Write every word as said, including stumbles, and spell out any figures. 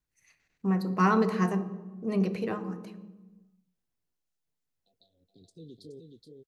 정말 좀 마음을 다잡는 게 필요한 것 같아요.